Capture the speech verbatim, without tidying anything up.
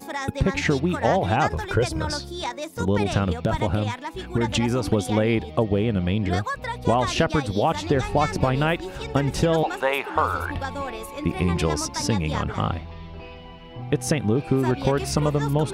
the picture we all have of Christmas, the little town of Bethlehem, where Jesus was laid away in a manger, while shepherds watched their flocks by night until they heard the angels singing on high. It's Saint Luke who records some of the most